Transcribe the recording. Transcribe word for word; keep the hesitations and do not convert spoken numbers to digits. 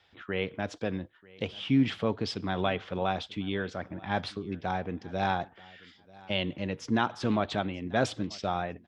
create. And that's been a huge focus of my life for the last two years. I can absolutely dive into that. And, and it's not so much on the investment side,